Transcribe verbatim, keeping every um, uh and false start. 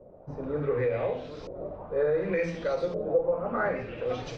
Cilindro real, é, e nesse caso eu vou abonar mais. Então a gente